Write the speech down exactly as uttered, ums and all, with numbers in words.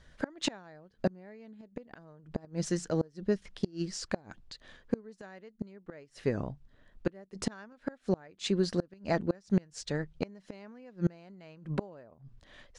From a child, Marion had been owned by Missus Elizabeth Key Scott, who resided near Braceville, but at the time of her flight she was living at Westminster in the family of a man named Boyle,